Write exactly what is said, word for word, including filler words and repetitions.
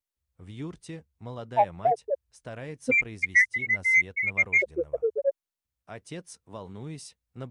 В юрте молодая мать старается произвести на свет новорожденного. Отец, волнуясь, наблюдает